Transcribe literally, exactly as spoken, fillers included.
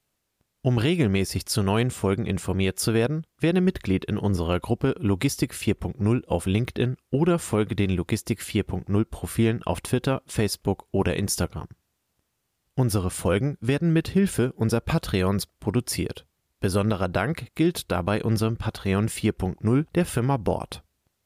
Um regelmäßig zu neuen Folgen informiert zu werden, werde Mitglied in unserer Gruppe Logistik vier Punkt null auf LinkedIn oder folge den Logistik vier Punkt null Profilen auf Twitter, Facebook oder Instagram. Unsere Folgen werden mit Hilfe unserer Patreons produziert. Besonderer Dank gilt dabei unserem Patreon vier Punkt null der Firma Bord.